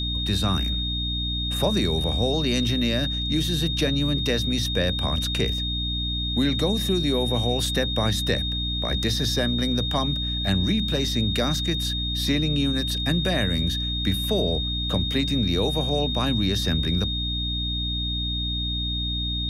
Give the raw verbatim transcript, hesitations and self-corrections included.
design. For the overhaul, the engineer uses a genuine DESME spare parts kit. We'll go through the overhaul step by step by disassembling the pump and replacing gaskets, sealing units and bearings before completing the overhaul by reassembling the